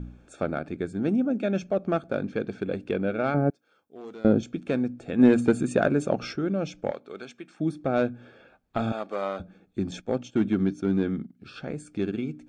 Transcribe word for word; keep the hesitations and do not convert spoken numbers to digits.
Fanatiker sind. Wenn jemand gerne Sport macht, dann fährt er vielleicht gerne Rad oder spielt gerne Tennis. Das ist ja alles auch schöner Sport oder spielt Fußball. Aber ins Sportstudio mit so einem scheiß Gerät